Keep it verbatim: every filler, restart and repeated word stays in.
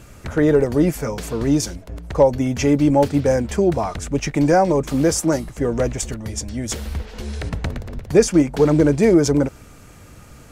created a refill for Reason called the J B Multiband Toolbox, which you can download from this link if you're a registered Reason user. This week, what I'm going to do is I'm going to